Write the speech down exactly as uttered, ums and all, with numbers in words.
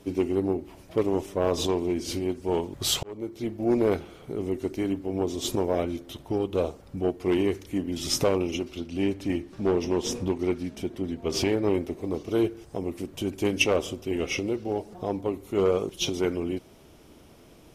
Da gremo v prvo fazo v izvedbo vzhodne tribune, v kateri bomo zasnovali tako, da bo projekt, ki je bil zastavljen že pred leti, možnost dograditve tudi bazenov in tako naprej, ampak v tem času tega še ne bo, ampak čez eno leto.